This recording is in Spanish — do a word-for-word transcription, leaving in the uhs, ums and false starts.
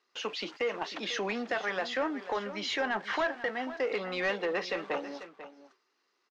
subsistemas y su interrelación condicionan fuertemente el nivel de desempeño.